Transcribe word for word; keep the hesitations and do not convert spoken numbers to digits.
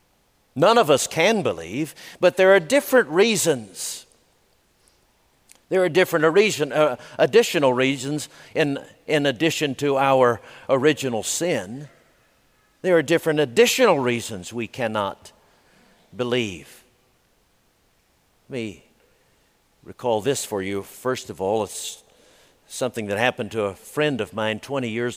None of us can believe, but there are different reasons. There are different reason, uh, additional reasons in, in addition to our original sin. There are different additional reasons we cannot believe. Let me recall this for you. First of all, it's something that happened to a friend of mine twenty years